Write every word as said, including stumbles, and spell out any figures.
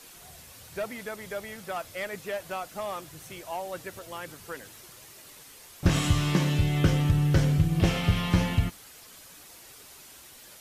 w w w dot anajet dot com to see all the different lines of printers.